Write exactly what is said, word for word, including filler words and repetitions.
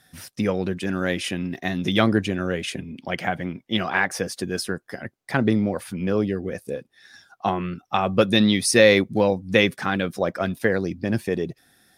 the older generation and the younger generation, like having, you know, access to this or kind of, kind of being more familiar with it. Um, uh, but then you say, well, they've kind of like unfairly benefited.